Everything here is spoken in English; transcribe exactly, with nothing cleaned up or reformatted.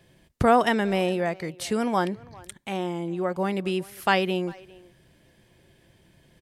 Pro M M A record two and one, and you are going to be fighting